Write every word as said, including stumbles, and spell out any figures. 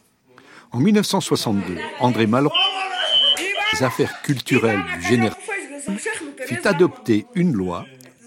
En mille neuf cent soixante-deux, André Malraux, les affaires culturelles du général, fit adopter une loi